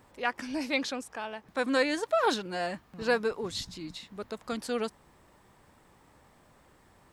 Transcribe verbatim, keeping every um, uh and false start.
Jak największą skalę. Pewno jest ważne, żeby uczcić, bo to w końcu roz...